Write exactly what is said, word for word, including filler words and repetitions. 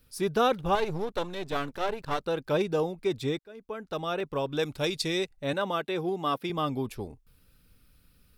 સિદ્ધાર્થભાઈ હું તમને જાણકારી ખાતર કહી દઉં કે જે કંઈ પણ તમારે પ્રોબ્લેમ થઈ છે એના માટે હું માફી માંગુ છું.